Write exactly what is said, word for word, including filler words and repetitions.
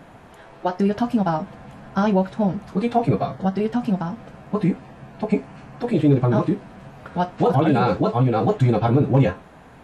What do you talking about? I walked home. What are you talking about? What do you talking about? What do you? Talking? talking 중인데 방금 어? what do you? What? What are you now? What are you now? What do you now? 발음은 what이야.